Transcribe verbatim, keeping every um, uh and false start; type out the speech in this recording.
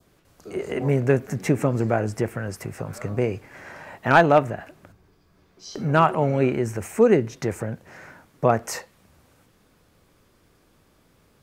I mean, the, the two films are about as different as two films can be. And I love that. Not only is the footage different, but